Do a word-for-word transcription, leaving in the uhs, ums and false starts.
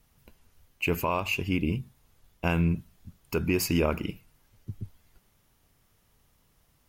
Jafar Shahidi, and Dabisayagi.